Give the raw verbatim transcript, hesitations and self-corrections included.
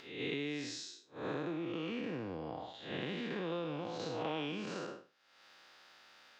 is